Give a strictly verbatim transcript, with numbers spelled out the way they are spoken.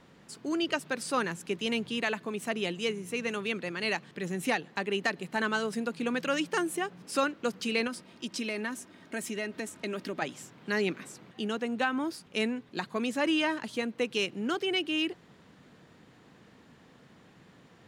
Las únicas personas que tienen que ir a las comisarías el día dieciséis de noviembre de manera presencial a acreditar que están a más de doscientos kilómetros de distancia son los chilenos y chilenas residentes en nuestro país, nadie más. Y no tengamos en las comisarías a gente que no tiene que ir